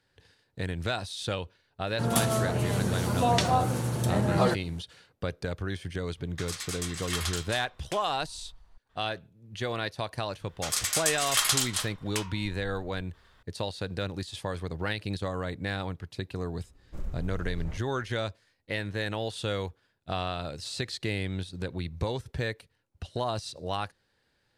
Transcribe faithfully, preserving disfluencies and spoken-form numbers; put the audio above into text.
and invest. So uh, that's my strategy. I'm going to know uh, teams, but uh, producer Joe has been good. So there you go. You'll hear that. Plus, uh, Joe and I talk college football playoff, who we think will be there when it's all said and done, at least as far as where the rankings are right now, in particular with uh, Notre Dame and Georgia. And then also uh, six games that we both pick, plus lock.